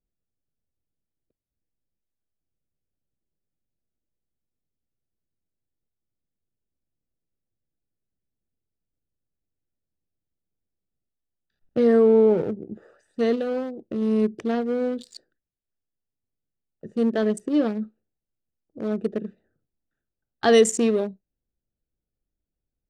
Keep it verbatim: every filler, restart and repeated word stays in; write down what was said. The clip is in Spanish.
Eh, u- celo, eh, clavos, cinta adhesiva. ¿O a qué te refieres? Adhesivo.